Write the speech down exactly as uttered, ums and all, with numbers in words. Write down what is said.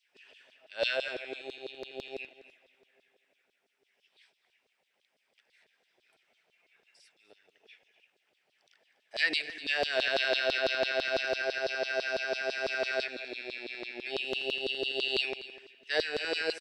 آمين. ألف لام ميم.